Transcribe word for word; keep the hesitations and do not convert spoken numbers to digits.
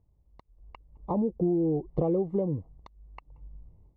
amuku traleu flemu.